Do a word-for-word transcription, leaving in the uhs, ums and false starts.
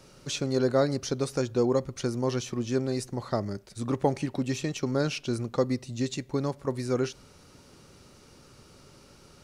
się nielegalnie przedostać do Europy przez Morze Śródziemne jest Mohamed. Z grupą kilkudziesięciu mężczyzn, kobiet i dzieci płynął w prowizorycznym